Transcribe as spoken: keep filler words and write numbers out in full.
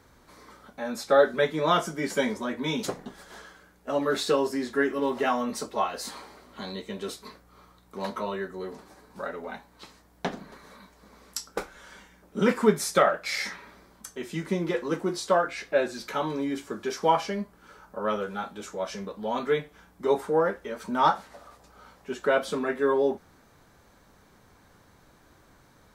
and start making lots of these things like me. Elmer sells these great little gallon supplies, and you can just glunk all your glue right away. Liquid starch. If you can get liquid starch as is commonly used for dishwashing, or rather not dishwashing but laundry, go for it. If not, just grab some regular old